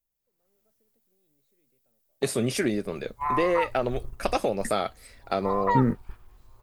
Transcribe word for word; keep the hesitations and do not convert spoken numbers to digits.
え、そう、に種類出たんだよ。で、あの、片方のさ、あの、うん、